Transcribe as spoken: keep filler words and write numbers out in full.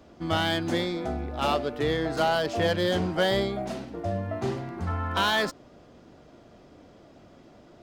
Remind me of the tears I shed in vain. I